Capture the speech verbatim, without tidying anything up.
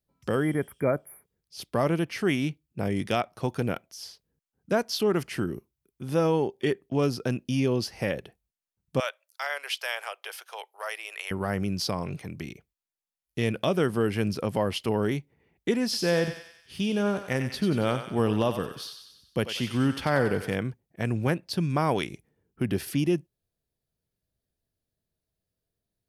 buried its guts, sprouted a tree, now you got coconuts. That's sort of true, though it was an eel's head. But I understand how difficult writing a rhyming song can be. In other versions of our story, it is said Hina and Tuna were lovers, but she grew tired of him and went to Maui, who defeated